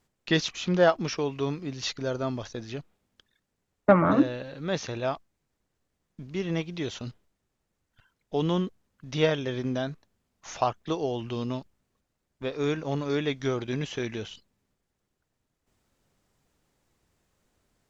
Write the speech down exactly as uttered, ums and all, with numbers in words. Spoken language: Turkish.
Geçmişimde yapmış olduğum ilişkilerden bahsedeceğim. Tamam. Ee, mesela birine gidiyorsun, onun diğerlerinden farklı olduğunu ve öyle, onu öyle gördüğünü söylüyorsun.